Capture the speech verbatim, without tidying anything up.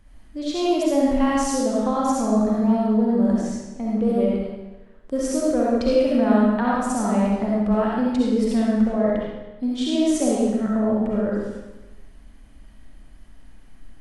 The chain is then passed through the hawse-hole and round the windlass, and bitted. The sloop taken round outside and brought into the stern port, and she is safe in her old berth.